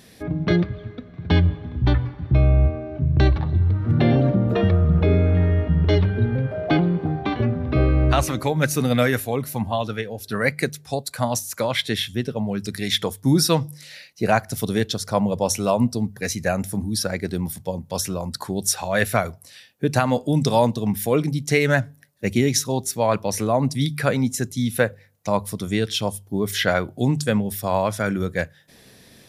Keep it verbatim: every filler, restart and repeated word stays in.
Herzlich willkommen zu einer neuen Folge vom H D W Off the Record Podcast. Das Gast ist wieder einmal der Christoph Buser, Direktor von der Wirtschaftskammer Basel-Land und Präsident vom Hauseigentümerverband Basel-Land, kurz H E V. Heute haben wir unter anderem folgende Themen: Regierungsratswahl Basel-Land, W I C A-Initiative, Tag von der Wirtschaft, Berufsschau und, wenn wir auf H E V schauen,